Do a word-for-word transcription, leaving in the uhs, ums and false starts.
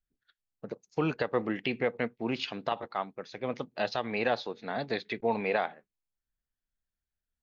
मतलब full capability पे, अपने पूरी क्षमता पे काम कर सके, मतलब ऐसा मेरा सोचना है, दृष्टिकोण मेरा है।